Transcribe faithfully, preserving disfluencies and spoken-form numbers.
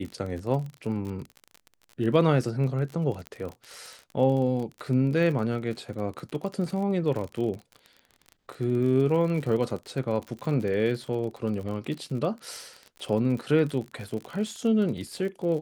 입장에서 좀 일반화해서 생각을 했던 것 같아요. 어 근데 만약에 제가 그 똑같은 상황이더라도 그런 결과 자체가 북한 내에서 그런 영향을 끼친다? 저는 그래도 계속 할 수는 있을 것